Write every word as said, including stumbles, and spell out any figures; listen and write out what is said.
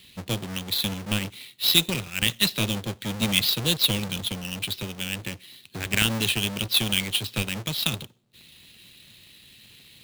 un po' per una questione ormai secolare, è stata un po' più dimessa del solito, insomma non c'è stata ovviamente la grande celebrazione che c'è stata in passato,